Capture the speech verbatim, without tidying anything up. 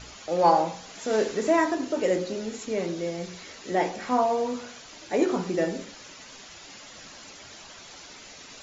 Oh wow. So they say after people get the genes here and there, like how are you confident?